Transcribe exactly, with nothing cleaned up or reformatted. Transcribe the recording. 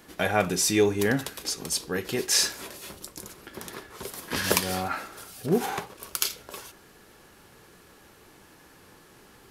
I have the seal here, so let's break it. And, uh, woo.